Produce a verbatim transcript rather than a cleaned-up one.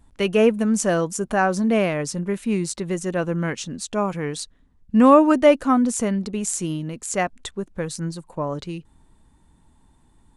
They gave themselves a thousand airs and refused to visit other merchants' daughters, nor would they condescend to be seen except with persons of quality.